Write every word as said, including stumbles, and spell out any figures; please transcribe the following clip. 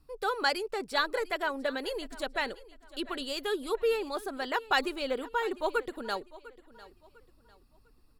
తో మరింత జాగ్రత్తగా ఉండమని నీకు చెప్పాను. ఇప్పుడు ఏదో యూపీఐ మోసం వల్ల పది వేల రూపాయలు పోగొట్టుకున్నావు.